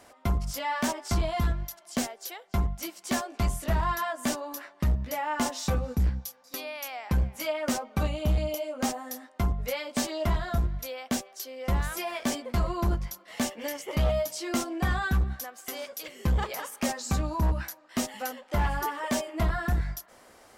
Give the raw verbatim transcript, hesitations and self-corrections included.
Чаче, чаче, девчонки сразу пляшут. Yeah. Дело было вечером, вечером. Все идут навстречу нам, нам все идут. Я скажу вам тайна.